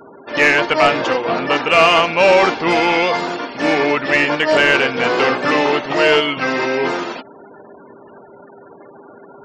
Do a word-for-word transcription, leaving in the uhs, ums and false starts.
Rancho and the drum or two, woodwind, the clarinet or flute will do.